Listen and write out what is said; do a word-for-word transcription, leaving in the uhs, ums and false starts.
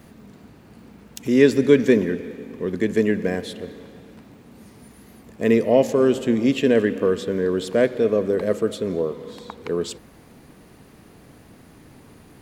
He is the good vineyard, or the good vineyard master. And he offers to each and every person, irrespective of their efforts and works, irrespective